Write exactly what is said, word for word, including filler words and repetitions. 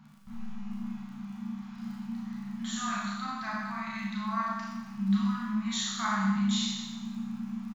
джой кто такой эдуард дурмишханович